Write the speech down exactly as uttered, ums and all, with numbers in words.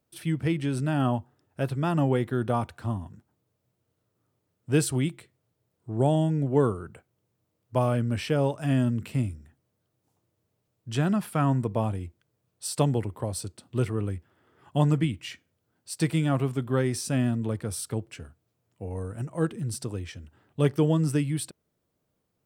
few pages now at manawaker dot com. This week, Wrong Word by Michelle Ann King. Jenna found the body, stumbled across it, literally, on the beach, sticking out of the gray sand like a sculpture, or an art installation, like the ones they used to